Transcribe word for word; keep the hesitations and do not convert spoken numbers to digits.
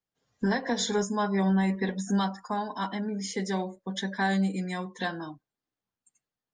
Lekarz rozmawiał najpierw z matką, a Emil siedział w poczekalni i miał tremę.